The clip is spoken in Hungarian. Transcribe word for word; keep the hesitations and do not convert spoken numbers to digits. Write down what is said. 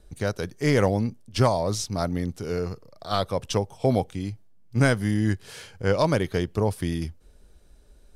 egy Aaron Jazz, mármint uh, állkapcsok, Homoki nevű uh, amerikai profi